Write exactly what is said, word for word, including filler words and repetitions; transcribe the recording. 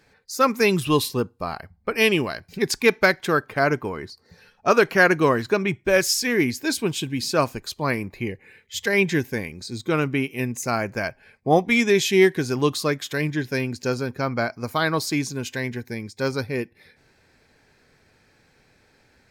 Some things will slip by. But anyway, let's get back to our categories. Other categories going to be best series. This one should be self-explained here. Stranger Things is going to be inside that. Won't be this year because it looks like Stranger Things doesn't come back. The final season of Stranger Things doesn't hit